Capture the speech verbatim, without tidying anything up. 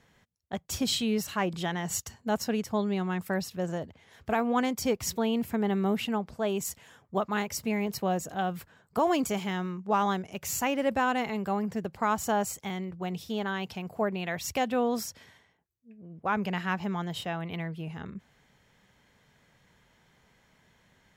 a tissues hygienist. That's what he told me on my first visit. But I wanted to explain from an emotional place what my experience was of going to him while I'm excited about it and going through the process. And when he and I can coordinate our schedules, I'm going to have him on the show and interview him.